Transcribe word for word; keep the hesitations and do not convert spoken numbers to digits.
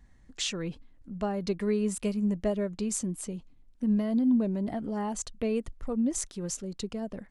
luxury, by degrees getting the better of decency, the men and women at last bathed promiscuously together.